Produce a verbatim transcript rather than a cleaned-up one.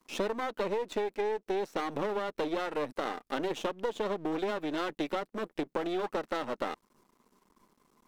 શર્મા કહે છે કે તે સાંભળવા તૈયાર રહેતા અને શબ્દશઃ બોલ્યા વિના ટીકાત્મક ટિપ્પણીઓ કરતા હતા.